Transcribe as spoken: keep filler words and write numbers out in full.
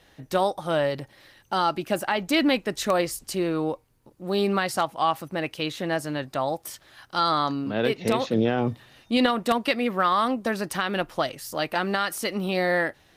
adulthood, uh, because I did make the choice to wean myself off of medication as an adult. Um, medication, yeah. You know, don't get me wrong. There's a time and a place. Like, I'm not sitting here